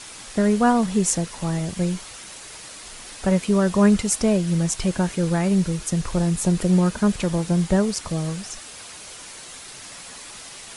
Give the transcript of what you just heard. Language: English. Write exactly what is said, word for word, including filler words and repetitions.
"Very well," he said quietly. "But if you are going to stay, you must take off your riding boots and put on something more comfortable than those clothes."